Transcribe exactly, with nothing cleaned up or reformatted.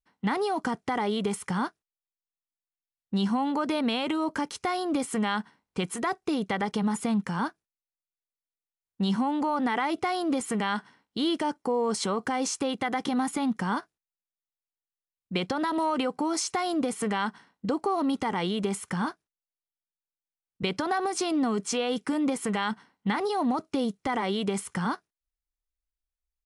何を買ったらいいですか？日本語でメールを書きたいんですが、手伝っていただけませんか？日本語を習いたいんですが、いい学校を紹介していただけませんか？ベトナムを旅行したいんですが、どこを見たらいいですか？ベトナム人の家へ行くんですが、何を持って行ったらいいですか？